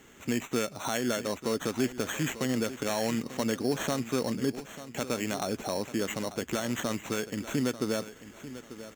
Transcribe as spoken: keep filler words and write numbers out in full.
Das nächste Highlight aus deutscher Sicht, das Skispringen der Frauen von der Großschanze und mit Katharina Althaus, die ja schon auf der kleinen Schanze im Teamwettbewerb